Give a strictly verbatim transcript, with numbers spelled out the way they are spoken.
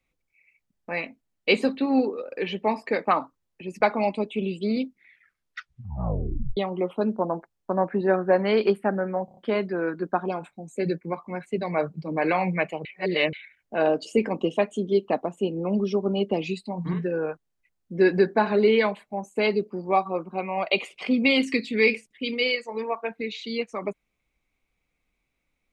Ouais. Et surtout, je pense que, enfin, je sais pas comment toi tu le vis, et anglophone pendant, pendant plusieurs années, et ça me manquait de, de parler en français, de pouvoir converser dans ma, dans ma langue maternelle. Et, euh, tu sais, quand tu es fatigué, que tu as passé une longue journée, tu as juste envie Hmm. de, de, de parler en français, de pouvoir euh, vraiment exprimer ce que tu veux exprimer sans devoir réfléchir, sans...